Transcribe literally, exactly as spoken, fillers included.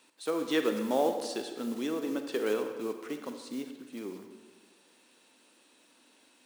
Så djävulen malt this unwieldy material to a preconceived view.